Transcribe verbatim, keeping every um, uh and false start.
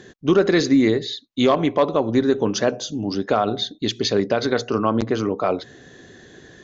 Dura tres dies i hom hi pot gaudir de concerts musicals i especialitats gastronòmiques locals.